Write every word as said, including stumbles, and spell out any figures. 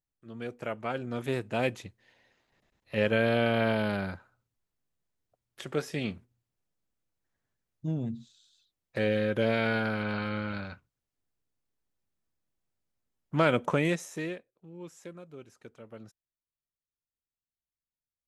No meu trabalho, na verdade, era tipo assim, Hum, era, mano, conhecer os senadores que eu trabalho.